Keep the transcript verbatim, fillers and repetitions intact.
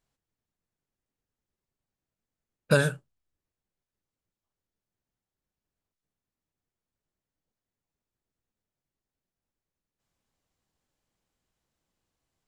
但是